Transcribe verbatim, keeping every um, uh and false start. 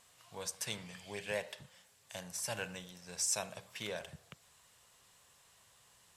was tinged with red, and suddenly the sun appeared.